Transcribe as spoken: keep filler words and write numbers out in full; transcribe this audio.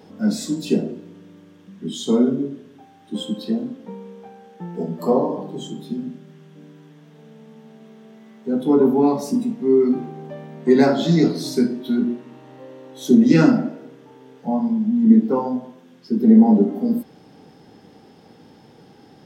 un soutien. Le sol te soutient, ton corps te soutient. Et à toi de voir si tu peux élargir cette, ce lien en y mettant cet élément de confiance.